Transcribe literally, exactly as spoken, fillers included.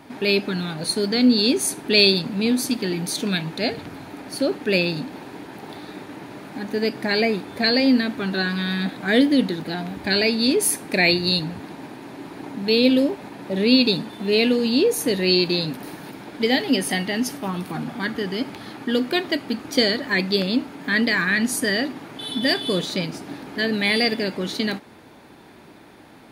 Play பண்ணுவாங்க. Sudan is playing, musical instrument, so playing. அடுத்தது கலை, கலை என்ன பண்ணுறாங்க, அழுதுகிட்டு இருக்காங்க. கலை is crying. Velu reading, Velu is reading. இப்படி தான் நீங்கள் சென்டென்ஸ் ஃபார்ம் பண்ணணும். அடுத்தது look at the picture again and answer the questions. அதாவது மேலே இருக்கிற கொஷினை